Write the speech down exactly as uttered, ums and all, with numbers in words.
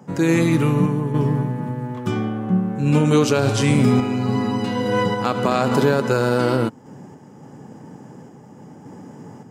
No meu jardim, a pátria da